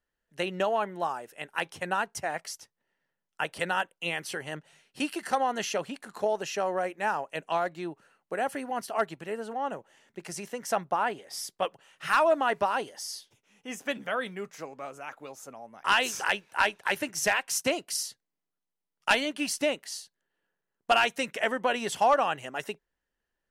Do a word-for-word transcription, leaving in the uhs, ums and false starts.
They know I'm live, and I cannot text. I cannot answer him. He could come on the show. He could call the show right now and argue whatever he wants to argue, but he doesn't want to because he thinks I'm biased. But how am I biased? He's been very neutral about Zach Wilson all night. I, I, I, I think Zach stinks. I think he stinks. But I think everybody is hard on him. I think